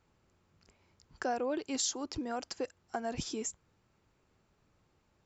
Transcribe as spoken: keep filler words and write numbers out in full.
король и шут мертвый анархист